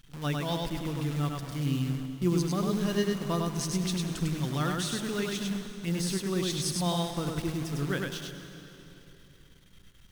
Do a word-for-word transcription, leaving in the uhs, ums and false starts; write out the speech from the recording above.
like all people given up to gain, he was muddle-headed about the distinction between a large circulation and a circulation small but appealing to the rich.